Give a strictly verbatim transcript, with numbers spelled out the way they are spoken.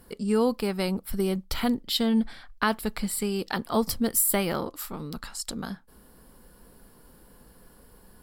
you're giving for the intention, advocacy, and ultimate sale from the customer.